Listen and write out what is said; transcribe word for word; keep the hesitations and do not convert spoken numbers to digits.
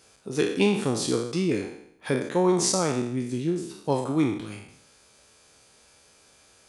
The infancy of Dia had coincided with the youth of Gwynplaine.